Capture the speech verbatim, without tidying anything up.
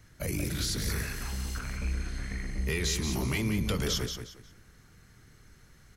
A irse. Es momento de...